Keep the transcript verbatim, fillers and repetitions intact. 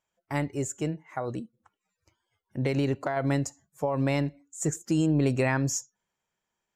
and skin healthy. Daily requirement for men sixteen milligrams